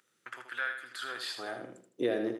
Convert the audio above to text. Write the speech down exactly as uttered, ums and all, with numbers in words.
Popüler kültürü aşılayan, yani